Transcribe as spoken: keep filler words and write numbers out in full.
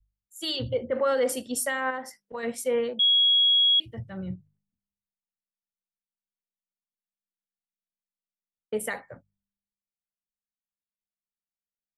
Sí, te, te puedo decir, quizás, pues, eh, también. Exacto.